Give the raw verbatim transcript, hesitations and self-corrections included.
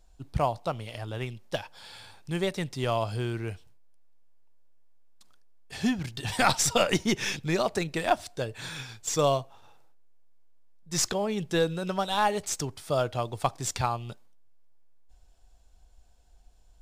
prata med eller inte. Nu vet inte jag hur hur alltså i, när jag tänker efter så det ska ju inte, när man är ett stort företag och faktiskt kan